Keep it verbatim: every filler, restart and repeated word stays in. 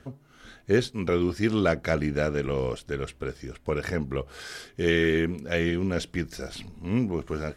es reducir la calidad de los de los precios. Por ejemplo, eh, hay unas pizzas, pues, pues